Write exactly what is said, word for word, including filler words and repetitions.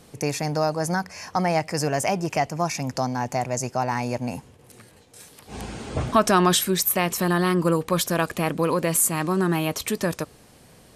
tésén dolgoznak, amelyek közül az egyiket Washingtonnal tervezik aláírni. Hatalmas füst szállt fel a lángoló postaraktárból Odesszában, amelyet csütörtök